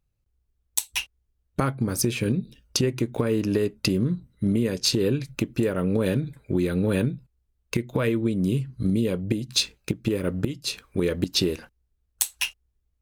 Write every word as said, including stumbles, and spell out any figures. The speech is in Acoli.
Park-Massison tye ki kwai lee tim mia acel ki pyerangwen wi angwen ki kwai winyi mia abic ki pyerabic wi abicel.